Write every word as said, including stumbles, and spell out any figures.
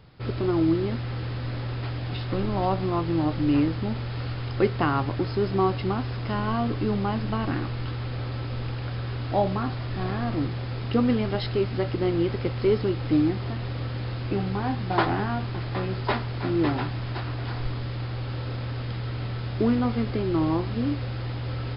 Eu tô na unha. Estou em love, love, love mesmo. Oitava, o seu esmalte mais caro e o mais barato. Ó, o mais caro, que eu me lembro, acho que é esse daqui da Anitta, que é três reais e oitenta centavos. E o mais barato foi esse aqui, ó. um real e noventa e nove centavos.